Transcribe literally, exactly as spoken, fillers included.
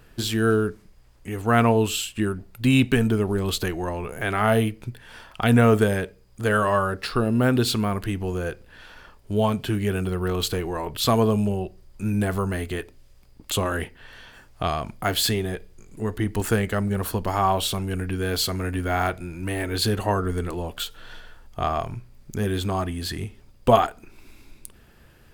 You're, you have rentals, you're deep into the real estate world. And I, I know that there are a tremendous amount of people that want to get into the real estate world. Some of them will never make it. Sorry. Um, I've seen it where people think I'm going to flip a house. I'm going to do this. I'm going to do that. And man, is it harder than it looks. Um, it is not easy, but